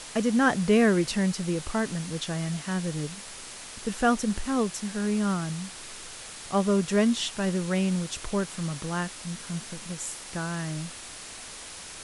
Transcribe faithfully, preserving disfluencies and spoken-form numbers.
I did not dare return to the apartment which I inhabited, but felt impelled to hurry on, although drenched by the rain which poured from a black and comfortless sky.